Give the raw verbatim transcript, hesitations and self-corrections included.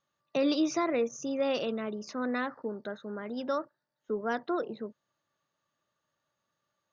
Elisa reside en Arizona junto a su marido, su gato y su familia.